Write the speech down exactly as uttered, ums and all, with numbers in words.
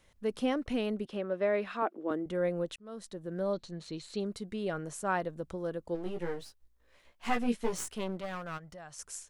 The campaign became a very hot one, during which most of the militancy seemed to be on the side of the political leaders. Heavy fists came down on desks.